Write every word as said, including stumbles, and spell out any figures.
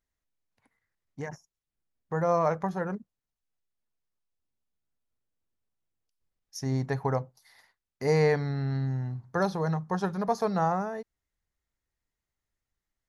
Yes. Pero al profesor, sí, te juro. Em, pero eso, bueno, por suerte no pasó nada.